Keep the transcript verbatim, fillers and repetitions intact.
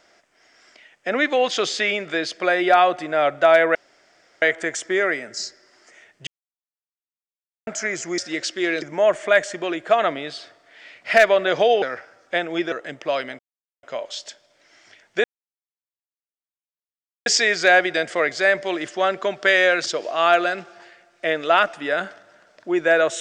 And we've also seen this play out in our direct experience. Countries with the experience with more flexible economies have on the whole and with their employment cost. This is evident, for example, if one compares of Ireland and Latvia with that of